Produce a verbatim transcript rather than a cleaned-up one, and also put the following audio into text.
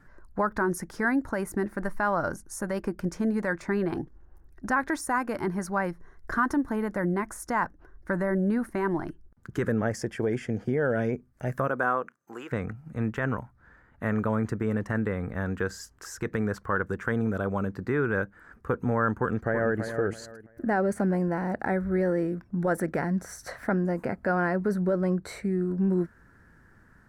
worked on securing placement for the fellows so they could continue their training. Doctor Saget and his wife contemplated their next step for their new family. Given my situation here, I, I thought about leaving in general and going to be an attending and just skipping this part of the training that I wanted to do to put more important priorities first. That was something that I really was against from the get-go, and I was willing to move.